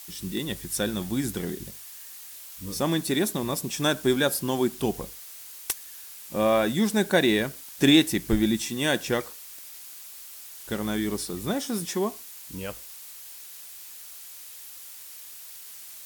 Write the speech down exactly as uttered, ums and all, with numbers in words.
сегодняшний день официально выздоровели. Но... Самое интересное, у нас начинают появляться новые топы. Южная Корея, третий по величине очаг коронавируса. Знаешь, из-за чего? Нет.